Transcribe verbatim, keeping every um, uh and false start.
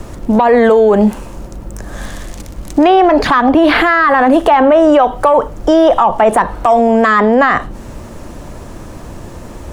บอลลูนนี่มันครั้งที่ห้าแล้วนะที่แกไม่ยกเก้าอี้ออกไปจากตรงนั้นน่ะ